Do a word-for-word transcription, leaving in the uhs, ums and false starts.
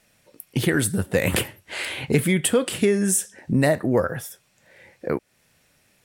here's the thing. If you took his net worth,